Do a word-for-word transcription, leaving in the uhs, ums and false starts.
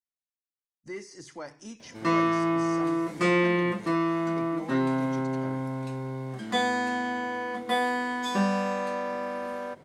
This is where each place is sung independently, ignoring the digit code.